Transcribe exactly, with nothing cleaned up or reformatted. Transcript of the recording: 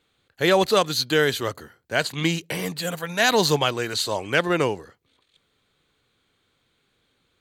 Hey, yo, what's up? This is Darius Rucker. That's me and Jennifer Nettles on my latest song, Never Been Over.